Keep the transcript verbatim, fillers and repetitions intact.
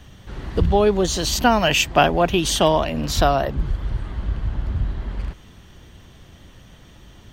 The boy was astonished by what he saw inside.